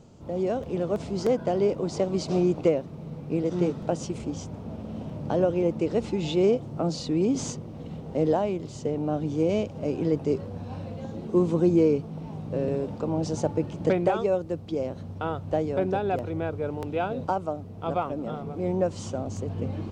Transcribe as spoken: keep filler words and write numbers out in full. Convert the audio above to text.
D'ailleurs, il refusait d'aller au service militaire. Il était pacifiste. Alors il était réfugié en Suisse. Et là, il s'est marié. Et il était ouvrier. Euh, comment ça s'appelle? Tailleur de pierre. Ah, pendant la Première Guerre mondiale? Avant, Avant. La première. Ah, mille neuf cents, c'était.